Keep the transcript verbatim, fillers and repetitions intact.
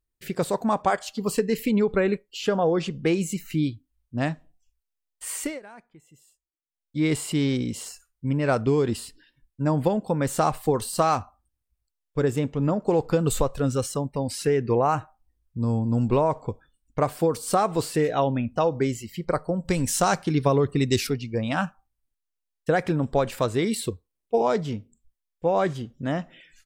fica só com uma parte que você definiu para ele, que chama hoje base fee, né? Será que esses, que esses mineradores não vão começar a forçar, por exemplo, não colocando sua transação tão cedo lá no, num bloco, para forçar você a aumentar o base fee para compensar aquele valor que ele deixou de ganhar? Será que ele não pode fazer isso? Pode, pode, né?